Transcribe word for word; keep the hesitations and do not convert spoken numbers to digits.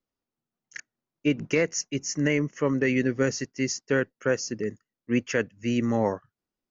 It gets its name from the university's third president, Richard V. Moore.